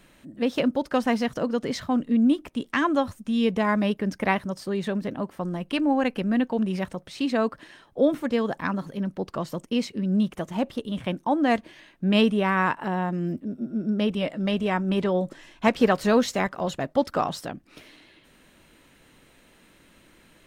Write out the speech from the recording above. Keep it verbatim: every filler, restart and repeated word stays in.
weet je, een podcast, hij zegt ook, dat is gewoon uniek. Die aandacht die je daarmee kunt krijgen, dat zul je zo meteen ook van Kim horen. Kim Munnekom, die zegt dat precies ook. Onverdeelde aandacht in een podcast, dat is uniek. Dat heb je in geen ander media, um, media, mediamiddel, heb je dat zo sterk als bij podcasten.